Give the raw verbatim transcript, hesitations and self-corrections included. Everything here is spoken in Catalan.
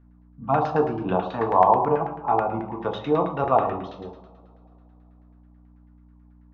Va cedir la seua obra a la Diputació de València.